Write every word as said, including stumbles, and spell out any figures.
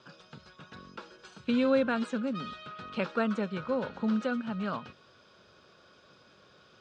비오에이 방송은 객관적이고 공정하며